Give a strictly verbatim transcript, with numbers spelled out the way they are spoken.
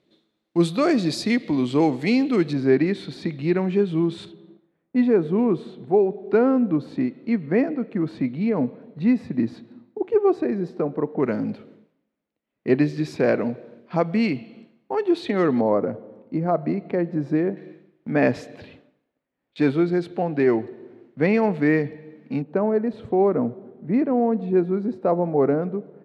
Os dois discípulos, ouvindo-o dizer isso, seguiram Jesus. E Jesus, voltando-se e vendo que o seguiam, disse-lhes: o que vocês estão procurando? Eles disseram: Rabi, onde o Senhor mora? E Rabi quer dizer mestre. Jesus respondeu: venham ver. Então eles foram, viram onde Jesus estava morando